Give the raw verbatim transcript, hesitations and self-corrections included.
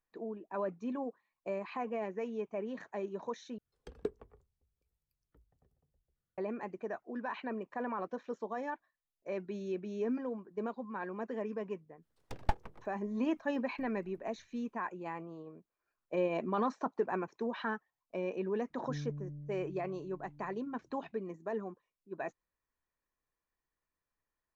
تقول، او اديله حاجه زي تاريخ يخش كلام قد كده. قول بقى احنا بنتكلم على طفل صغير بي بيملوا دماغه بمعلومات غريبه جدا. فليه طيب احنا ما بيبقاش فيه يعني منصه بتبقى مفتوحه الولاد تخش يعني يبقى التعليم مفتوح بالنسبه لهم، يبقى